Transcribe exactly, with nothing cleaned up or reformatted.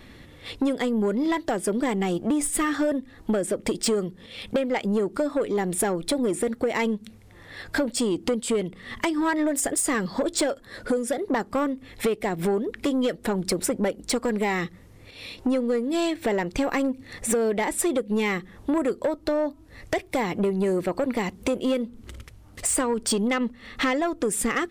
Nhưng anh muốn lan tỏa giống gà này đi xa hơn, mở rộng thị trường, đem lại nhiều cơ hội làm giàu cho người dân quê anh. Không chỉ tuyên truyền, anh Hoan luôn sẵn sàng hỗ trợ, hướng dẫn bà con về cả vốn, kinh nghiệm phòng chống dịch bệnh cho con gà. Nhiều người nghe và làm theo anh, giờ đã xây được nhà, mua được ô tô, tất cả đều nhờ vào con gà Tiên Yên. Sau chín năm, Hà Lâu từ xã